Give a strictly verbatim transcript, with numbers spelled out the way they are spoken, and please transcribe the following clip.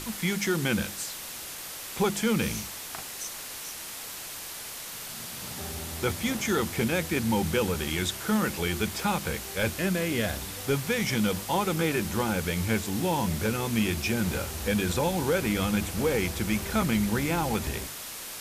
Future minutes. Platooning. The future of connected mobility is currently the topic at M A N. The vision of automated driving has long been on the agenda and is already on its way to becoming reality.